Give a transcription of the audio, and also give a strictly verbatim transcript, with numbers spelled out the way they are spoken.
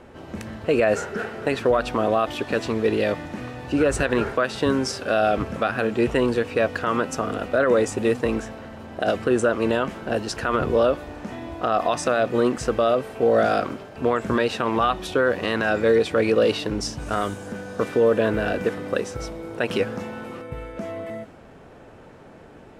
Hey guys, thanks for watching my lobster catching video. If you guys have any questions um, about how to do things, or if you have comments on uh, better ways to do things, uh, please let me know. Uh, just comment below. Uh, also I have links above for um, more information on lobster and uh, various regulations um, for Florida and uh, different places. Thank you.